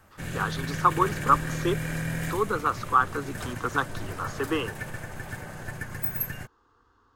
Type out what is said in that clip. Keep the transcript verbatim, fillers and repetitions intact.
Viagem de sabores pra você, todas as quartas e quintas aqui na C B N.